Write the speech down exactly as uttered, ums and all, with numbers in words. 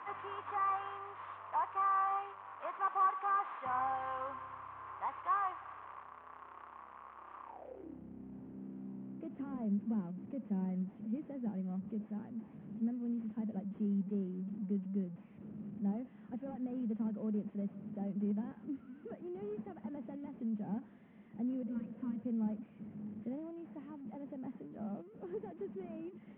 The key change. Okay, it's my podcast show. Let's go. Good times. Wow, good times. Who says that anymore? Good times. Remember when you used to type it like G D, good goods? No? I feel like maybe the target audience for this don't do that. But you know you used to have M S N Messenger, and you would like type in like, did anyone used to have M S N Messenger? Or was that just me?